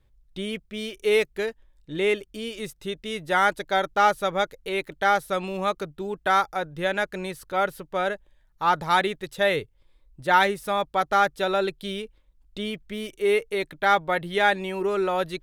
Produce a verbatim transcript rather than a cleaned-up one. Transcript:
टीपीएक लेल ई स्थिति जाँचकर्तासभक एकटा समूहक दूटा अध्ययनक निष्कर्ष पर आधारित छै जाहिसँ पता चलल कि टीपीए एकटा बढ़िआँ न्यूरोलॉजिकल